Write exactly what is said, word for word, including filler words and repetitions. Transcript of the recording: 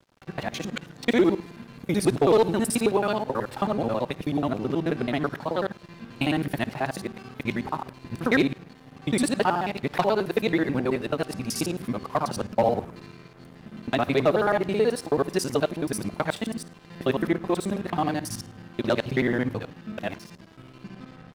Attention two. Use bold linseed oil or tongue oil if you want a little bit of an amber color and fantastic figure pop. Three. Use the dye to color the figure in a way that doesn't be seen from across the ballroom. My other ideas, or if this is left with some questions, feel free to post them in the comments. We'd love to hear your input. Thanks.